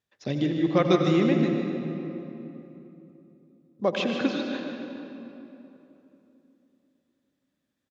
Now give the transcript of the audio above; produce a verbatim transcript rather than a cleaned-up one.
Sen gelip yukarıda diyemedin. Bak şimdi kız